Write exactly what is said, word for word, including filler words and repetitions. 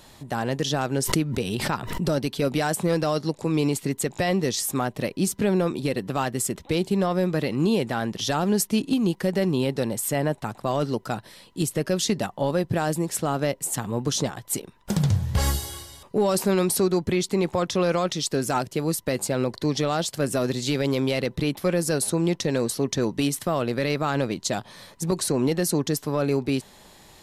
Dana državnosti B i H. Dodik je objasnio da odluku ministrice Pendeš smatra ispravnom jer dvadeset peti novembar nije dan državnosti i nikada nije donesena takva odluka, istakavši da ovaj praznik slave samo Bošnjaci. U Osnovnom sudu u Prištini počelo je ročište o zahtjevu specijalnog tužilaštva za određivanje mjere pritvora za osumnjičene u slučaju ubistva Olivera Ivanovića, zbog sumnje da su učestvovali u ubistvu